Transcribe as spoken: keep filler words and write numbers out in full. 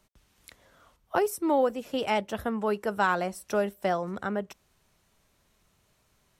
Oes modd i chi edrych yn fwy gofalus drwy'r ffilm am y